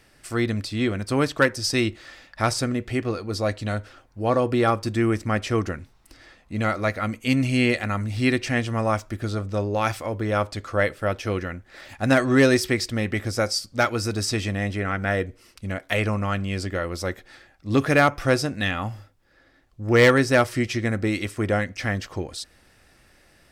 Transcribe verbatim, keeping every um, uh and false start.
freedom to you. And it's always great to see how so many people, it was like, you know, what I'll be able to do with my children. You know, like I'm in here and I'm here to change my life because of the life I'll be able to create for our children. And that really speaks to me, because that's that was the decision Angie and I made, you know, eight or nine years ago. It was like, look at our present now. Where is our future going to be if we don't change course?